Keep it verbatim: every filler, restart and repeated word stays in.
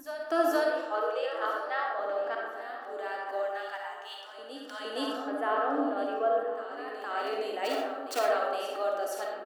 जन्तजनहरूले आफ्ना मनोकामना पूरा गर्नका लागि दैनिक हजारौं नरिवल तारेनीलाई चढाउने गर्दछन्।